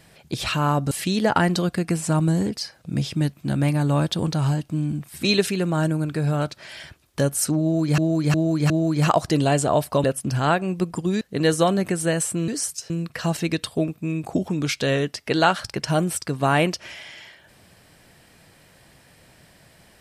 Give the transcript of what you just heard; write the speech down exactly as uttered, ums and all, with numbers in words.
Ich habe viele Eindrücke gesammelt, mich mit einer Menge Leute unterhalten, viele, viele Meinungen gehört. Dazu, ja, ja, ja, ja, auch den leise Aufkommen der letzten Tagen begrüßt, in der Sonne gesessen, Kaffee getrunken, Kuchen bestellt, gelacht, getanzt, geweint.